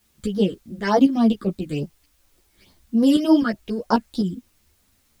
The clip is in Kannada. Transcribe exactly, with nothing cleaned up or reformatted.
ಗೆ ದಾರಿ ಮಾಡಿಕೊಟ್ಟಿದೆ. ಮೀನು ಮತ್ತು ಅಕ್ಕಿ